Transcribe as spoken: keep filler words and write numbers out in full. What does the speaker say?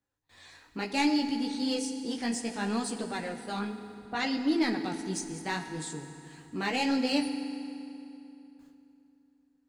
Μα κι αν οι επιτυχίες είχαν στεφανώσει το παρελθόν, πάλι μείναν από αυτής της δάφνης σου. Μαραίνονται εύκολα.